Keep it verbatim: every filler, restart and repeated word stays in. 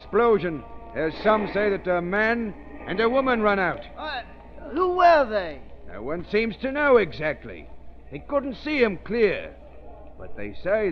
Explosion. There's some say that a man and a woman run out. Uh, who were they? No one seems to know exactly. They couldn't see 'em clear. But they say